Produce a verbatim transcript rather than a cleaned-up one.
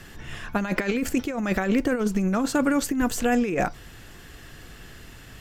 Ανακαλύφθηκε ο μεγαλύτερος δεινόσαυρος στην Αυστραλία.